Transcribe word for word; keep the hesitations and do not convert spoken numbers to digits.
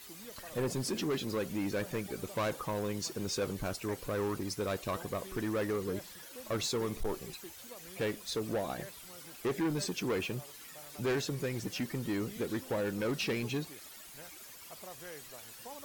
And it's in situations like these, I think, that the five callings and the seven pastoral priorities that I talk about pretty regularly are so important. Okay, so why? If you're in the situation, there are some things that you can do that require no changes